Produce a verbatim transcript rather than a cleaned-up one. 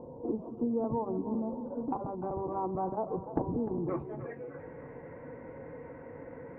isi ya bonyine, abagabo bambara utubindi